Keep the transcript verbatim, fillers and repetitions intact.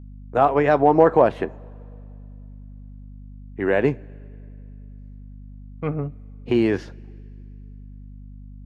Now we have one more question. You ready? Mm-hmm. He's